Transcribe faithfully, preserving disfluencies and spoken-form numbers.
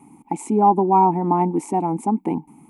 I see all the while her mind was set on something.